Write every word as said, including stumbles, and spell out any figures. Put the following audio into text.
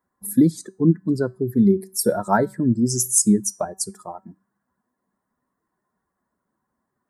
Pflicht und unser Privileg, zur Erreichung dieses Ziels beizutragen.